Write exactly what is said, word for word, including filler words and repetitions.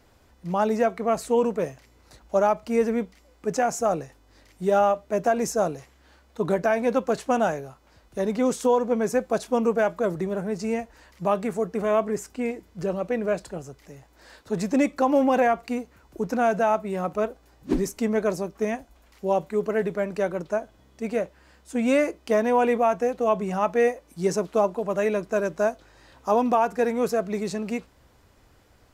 मान लीजिए आपके पास सौ रुपये है और आपकी एज अभी पचास साल है या पैंतालीस साल है, तो घटाएंगे तो पचपन आएगा, यानी कि उस सौ रुपये में से पचपन रुपये आपको एफडी में रखने चाहिए, बाकी फोर्टी फाइव आप रिस्क की जगह पे इन्वेस्ट कर सकते हैं। तो जितनी कम उम्र है आपकी उतना ज़्यादा आप यहाँ पर रिस्की में कर सकते हैं, वो आपके ऊपर है, डिपेंड क्या करता है, ठीक है। सो ये कहने वाली बात है। तो अब यहाँ पे ये सब तो आपको पता ही लगता रहता है। अब हम बात करेंगे उस एप्लीकेशन की